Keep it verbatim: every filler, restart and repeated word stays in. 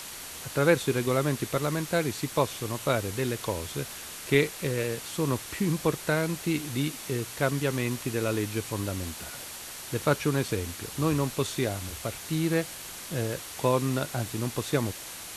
attraverso i regolamenti parlamentari si possono fare delle cose che eh, sono più importanti di eh, cambiamenti della legge fondamentale. Le faccio un esempio: noi non possiamo partire eh, con, anzi non possiamo